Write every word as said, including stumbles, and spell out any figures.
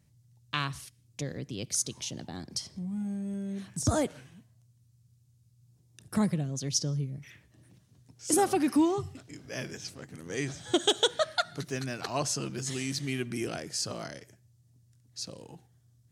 after the extinction event. What? But crocodiles are still here. So, Isn't that fucking cool? That is fucking amazing. But then that also just leads me to be like, so all right, so